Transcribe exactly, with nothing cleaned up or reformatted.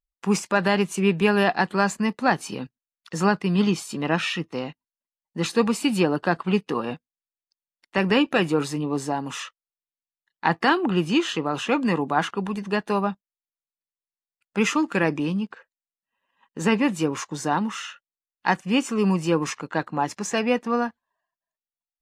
Пусть подарит тебе белое атласное платье, золотыми листьями расшитое, да чтобы сидело, как влитое. Тогда и пойдешь за него замуж. А там, глядишь, и волшебная рубашка будет готова. Пришел коробейник, зовет девушку замуж, ответила ему девушка, как мать посоветовала,